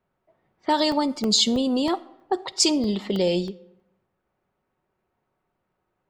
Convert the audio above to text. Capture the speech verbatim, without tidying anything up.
Taɣiwant n ccmini akk d tin n leflay.